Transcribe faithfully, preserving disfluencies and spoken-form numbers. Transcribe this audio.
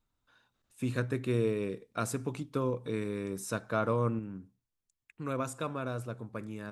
Fíjate que hace poquito eh, sacaron nuevas cámaras la compañía